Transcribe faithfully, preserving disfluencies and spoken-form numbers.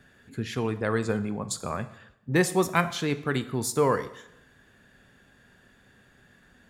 because surely there is only one sky. This was actually a pretty cool story.